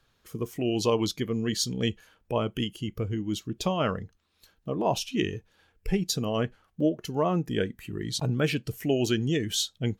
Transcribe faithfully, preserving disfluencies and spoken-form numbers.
for the floors I was given recently by a beekeeper who was retiring. Now, last year, Pete and I walked around the apiaries and measured the floors in use and